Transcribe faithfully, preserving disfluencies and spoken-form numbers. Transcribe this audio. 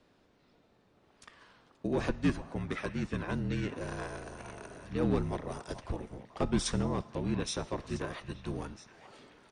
وأحدثكم بحديث عني لأول مرة أذكره. قبل سنوات طويلة سافرت إلى إحدى الدول